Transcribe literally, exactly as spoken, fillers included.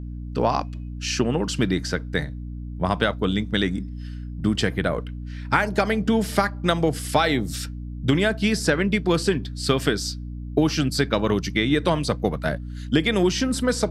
तो आप show notes में देख सकते हैं, वहां पे आपको लिंक मिलेगी, do check it out. And coming to fact number five, दुनिया की सेवेंटी परसेंट सर्फेस ओशन से कवर हो चुकी है, ये तो हम सबको पता है, लेकिन ओशंस में सब